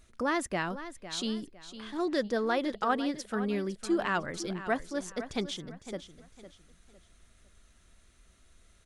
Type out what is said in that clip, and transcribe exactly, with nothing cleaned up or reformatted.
Glasgow, she held a delighted audience for nearly two hours in breathless attention and said,